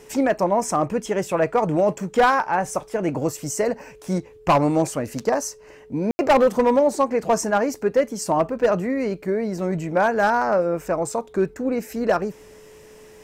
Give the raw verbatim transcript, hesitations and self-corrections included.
Le film a tendance à un peu tirer sur la corde, ou en tout cas à sortir des grosses ficelles qui, par moments, sont efficaces, mais par d'autres moments, on sent que les trois scénaristes, peut-être, ils sont un peu perdus et qu'ils ont eu du mal à euh, faire en sorte que tous les fils arrivent.